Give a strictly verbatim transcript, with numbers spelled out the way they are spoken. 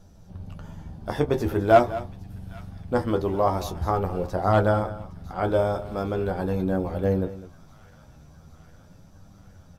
أحبتي في الله، نحمد الله سبحانه وتعالى على ما من علينا وعلينا